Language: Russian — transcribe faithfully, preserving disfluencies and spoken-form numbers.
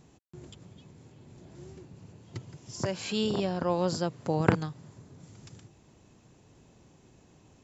софия роза порно